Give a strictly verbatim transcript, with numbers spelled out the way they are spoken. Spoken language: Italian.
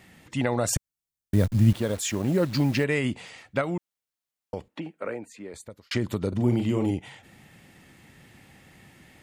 una serie di dichiarazioni. Io aggiungerei da ultimo Renzi è stato scelto da due milioni